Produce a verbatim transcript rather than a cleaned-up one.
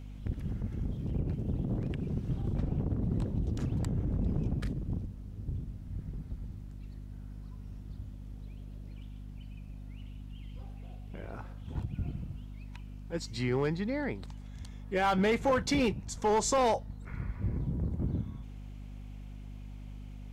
That's geoengineering. Yeah, May fourteenth, it's full assault.